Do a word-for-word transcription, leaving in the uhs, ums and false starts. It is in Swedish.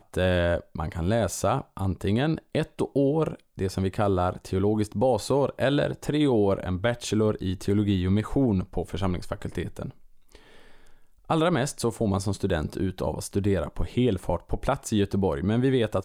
Eh, man kan läsa antingen ett år, det som vi kallar teologiskt basår, eller tre år, en bachelor i teologi och mission på församlingsfakulteten. Allra mest så får man som student ut av att studera på helfart på plats i Göteborg, men vi vet att